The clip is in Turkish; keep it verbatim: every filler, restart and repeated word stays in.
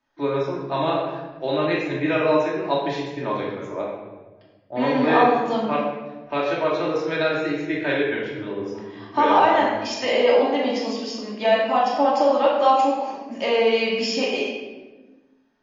kullanıyorsun ama onların hepsini bir arada alsaydın altmış x p alacak mesela. Onu hmm, par parça parça alırsın ve neredeyse x p kaybetmemiş gibi olursun. Ha böyle. Aynen işte e, onu demeye çalışmıştım. Yani parça parça alarak daha çok e, bir şey